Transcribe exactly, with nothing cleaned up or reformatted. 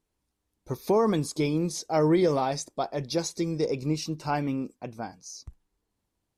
Performance gains are realized by adjusting the ignition timing advance.